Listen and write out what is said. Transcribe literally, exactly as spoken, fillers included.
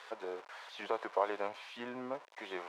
De, si je dois te parler d'un film que j'ai